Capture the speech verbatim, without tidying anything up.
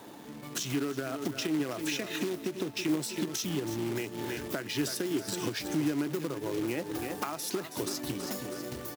Příroda učinila všechny tyto činnosti příjemnými, takže se jich zhošťujeme dobrovolně a s lehkostí.